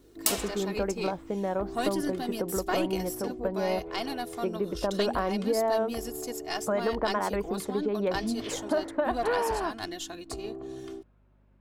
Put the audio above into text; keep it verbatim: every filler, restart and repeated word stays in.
Tolik vlasy nerostou, takže to bylo pro ně něco úplně, jak kdyby tam byl anděl. Po jednom kamarádovi jsem si, že Ježíš.